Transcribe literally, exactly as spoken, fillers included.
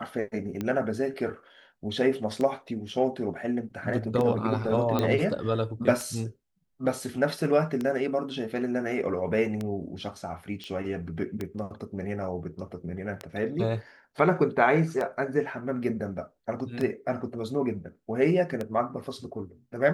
عارفاني اللي انا بذاكر وشايف مصلحتي وشاطر وبحل امتحانات وكده بتدور وبجيب على الدرجات اه على النهائيه. مستقبلك وكده. بس مم. بس في نفس الوقت اللي انا ايه برضه شايفاني اللي انا ايه العباني وشخص عفريت شويه ب- ب- بيتنطط من هنا وبيتنطط من هنا، انت فاهمني. فاهم. فانا كنت عايز انزل الحمام جدا بقى، انا كنت مم. انا كنت مزنوق جدا، وهي كانت معاك بالفصل كله تمام.